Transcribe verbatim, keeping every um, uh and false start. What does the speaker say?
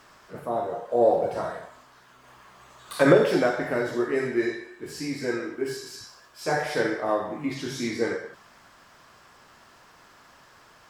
and a father all the time. I mention that because we're in the, the season, this section of the Easter season,